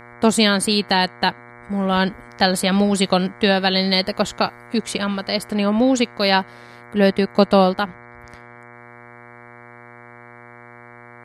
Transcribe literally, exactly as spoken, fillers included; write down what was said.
tosiaan siitä, että mulla on tällaisia muusikon työvälineitä, koska yksi ammateistani on muusikko ja löytyy kotolta